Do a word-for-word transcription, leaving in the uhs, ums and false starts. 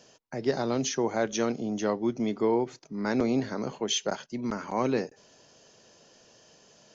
اگه الان شوهرجان اینجا بود میگفت من و این همه خوشبختی محاله.